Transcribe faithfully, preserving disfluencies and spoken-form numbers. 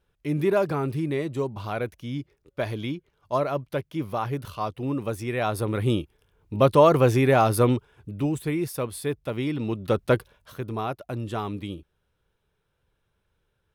اندرا گاندھی نے جو بھارت کی پہلی اور اب تک کی واحد خاتون وزیر اعظم رہیں بطور وزیر اعظم دوسری سب سے طویل مدت تک خدمات انجام دیں.